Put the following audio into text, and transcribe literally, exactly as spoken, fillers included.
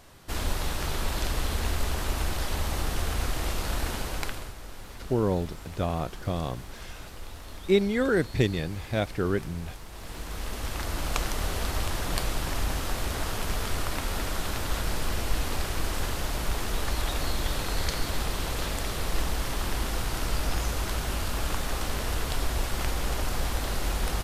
world dot com. In your opinion, after written